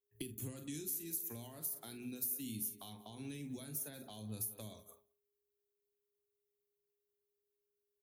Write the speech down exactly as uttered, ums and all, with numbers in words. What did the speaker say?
It produces flowers and seeds on only one side of the stalk.